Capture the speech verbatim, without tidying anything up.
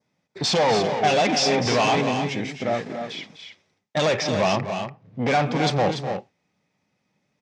jsou Alex dva, Alex dva, Gran Turismo